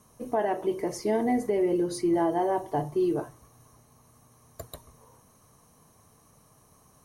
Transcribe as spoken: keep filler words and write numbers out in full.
Para aplicaciones de velocidad adaptativa.